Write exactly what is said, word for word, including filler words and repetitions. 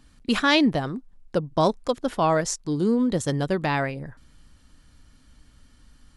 Behind them, the bulk of the forest loomed as another barrier.